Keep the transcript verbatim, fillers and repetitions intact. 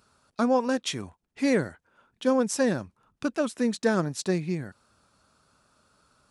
I won't let you. Here, Joe and Sam, put those things down and stay here.